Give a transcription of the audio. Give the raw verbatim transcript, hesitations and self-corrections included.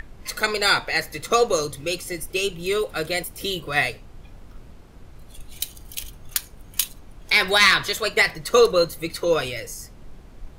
coming up as the Towboat makes its debut against Tigre. And wow, just like that, the Towboat's victorious.